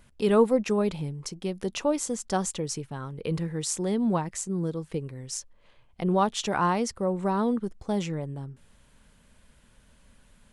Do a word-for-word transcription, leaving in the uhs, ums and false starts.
It overjoyed him to give the choicest dusters he found into her slim, waxen little fingers, and watched her eyes grow round with pleasure in them.